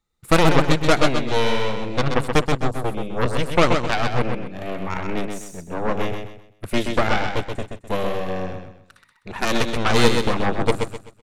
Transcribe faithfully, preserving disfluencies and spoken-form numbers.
الفرق الوحيد بقى اللي اللي انا بفتقده في الوظيفه التعامل آه، مع الناس، اللي هو ايه، مفيش بقى حته آه، الحياه الاجتماعيه اللي بتبقى موجوده في